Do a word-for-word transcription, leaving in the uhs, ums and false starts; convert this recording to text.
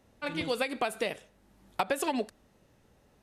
Aqui consegue pasteur. A pessoa como